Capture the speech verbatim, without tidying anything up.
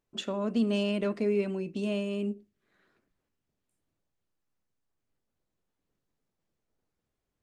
mucho dinero, que vive muy bien.